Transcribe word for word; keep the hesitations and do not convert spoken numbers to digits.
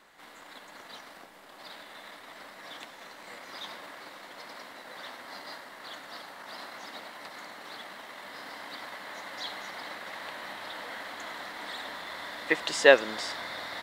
fifty-sevens.